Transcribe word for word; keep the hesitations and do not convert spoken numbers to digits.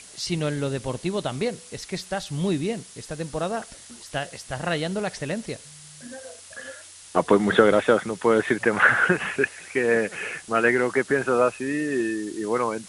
sino en lo deportivo también. Es que estás muy bien. Esta temporada está, estás rayando la excelencia. Ah, pues muchas gracias, no puedo decirte más. Es que me alegro que piensas así y, y bueno,